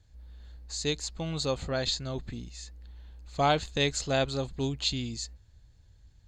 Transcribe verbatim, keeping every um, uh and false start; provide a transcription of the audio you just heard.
six spoons of fresh snow peas, five thick slabs of blue cheese,